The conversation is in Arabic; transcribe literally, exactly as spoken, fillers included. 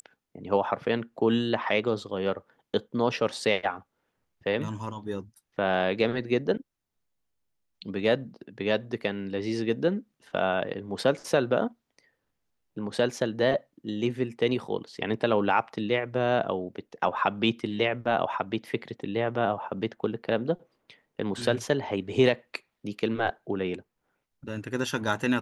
يعني هو حرفيا كل حاجة صغيرة، اتناشر ساعة، يا فاهم؟ نهار ابيض. فجامد جدا. بجد بجد كان لذيذ جدا. فالمسلسل بقى، المسلسل ده ليفل تاني خالص. يعني انت لو لعبت اللعبة او بت... او حبيت اللعبة او حبيت فكرة اللعبة او حبيت كل الكلام ده، مم. المسلسل هيبهرك. دي كلمة قليلة. ده انت كده شجعتني